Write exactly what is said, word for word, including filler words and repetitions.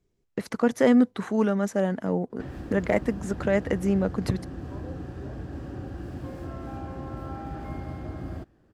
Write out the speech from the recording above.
افتكرت ايام الطفولة مثلا، او رجعتك ذكريات قديمة كنت